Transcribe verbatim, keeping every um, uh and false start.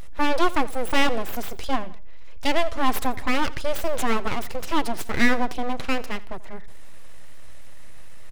Her indifference and sadness disappeared, giving place to a quiet peace and joy that was contagious for all who came in contact with her.